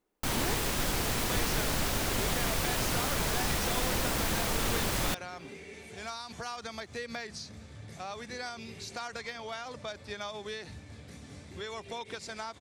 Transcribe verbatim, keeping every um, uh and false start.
You know, I'm proud of my teammates. Uh, we didn't start again well, but you know, we we were focused enough.